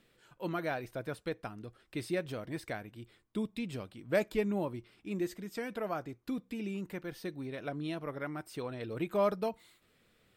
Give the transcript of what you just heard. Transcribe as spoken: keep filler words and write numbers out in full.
O magari state aspettando che si aggiorni e scarichi tutti i giochi vecchi e nuovi. In descrizione trovate tutti i link per seguire la mia programmazione e lo ricordo,